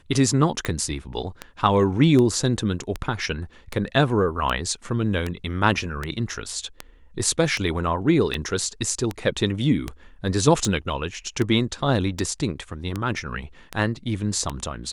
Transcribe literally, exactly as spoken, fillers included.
It is not conceivable how a real sentiment or passion can ever arise from a known imaginary interest, especially when our real interest is still kept in view and is often acknowledged to be entirely distinct from the imaginary and even sometimes